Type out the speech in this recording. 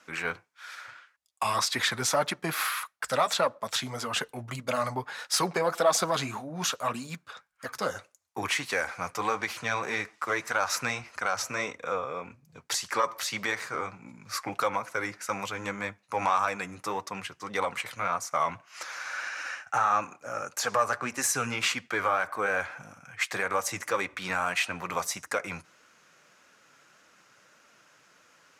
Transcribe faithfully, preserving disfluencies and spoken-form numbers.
Takže a z těch šedesáti piv, která třeba patří mezi vaše oblíbená, nebo jsou piva, která se vaří hůř a líp? Jak to je? Určitě. Na tohle bych měl i krásný, krásný uh, příklad, příběh uh, s klukama, který samozřejmě mi pomáhají. Není to o tom, že to dělám všechno já sám. A uh, třeba takový ty silnější piva, jako je dvacet čtyři vypínač nebo dvacet Im.